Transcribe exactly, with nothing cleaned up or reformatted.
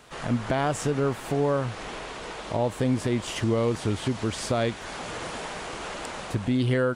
ambassador for all things H two O, so super psyched to be here.